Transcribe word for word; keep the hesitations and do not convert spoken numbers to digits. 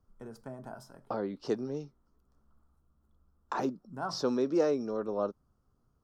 It is fantastic. Are you kidding me? I no. So maybe I ignored a lot of